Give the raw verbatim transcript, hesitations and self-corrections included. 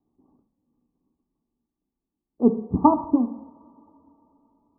It's tough to